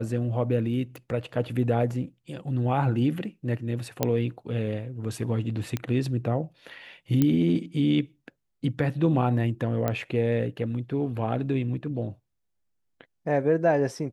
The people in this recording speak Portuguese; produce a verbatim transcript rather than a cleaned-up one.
fazer um hobby ali, praticar atividades em- em- no ar livre, né? Que nem você falou aí, é, você gosta de- do ciclismo e tal, e, e, e perto do mar, né? Então eu acho que é, que é muito válido e muito bom. É verdade, assim,